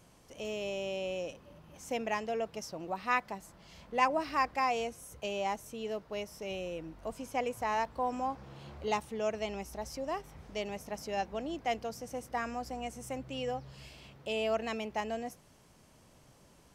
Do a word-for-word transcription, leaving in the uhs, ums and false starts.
eh, sembrando lo que son oaxacas. La oaxaca es, eh, ha sido pues eh, oficializada como la flor de nuestra ciudad, de nuestra ciudad bonita, entonces estamos en ese sentido eh, ornamentando nuestra